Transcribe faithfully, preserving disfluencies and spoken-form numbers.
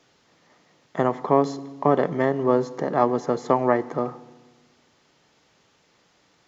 And of course, all that meant was that I was a songwriter.